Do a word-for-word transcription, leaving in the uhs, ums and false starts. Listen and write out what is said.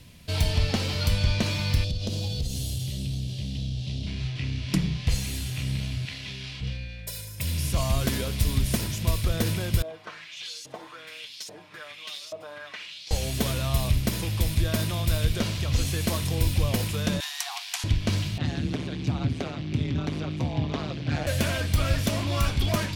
Salut à tous, je m'appelle Mehmet. J'ai trouvé une pierre noire à la mer. Bon voilà, faut qu'on vienne en aide, car je sais pas trop quoi en faire. Elle se casse, il ne se fondra. Elle pèse au moins trois.